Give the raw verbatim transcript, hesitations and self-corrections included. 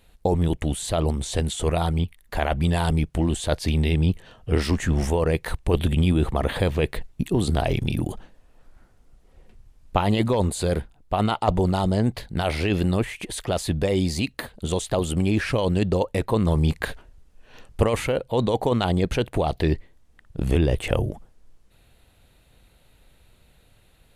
Omiótł salon sensorami, karabinami pulsacyjnymi, rzucił worek podgniłych marchewek i oznajmił: Panie Goncer, pana abonament na żywność z klasy Basic został zmniejszony do Economic. Proszę o dokonanie przedpłaty. Wyleciał.